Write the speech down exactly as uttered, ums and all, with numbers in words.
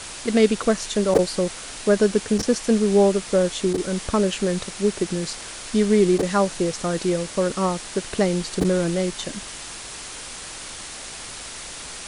It may be questioned also whether the consistent reward of virtue and punishment of wickedness be really the healthiest ideal for an art that claims to mirror nature.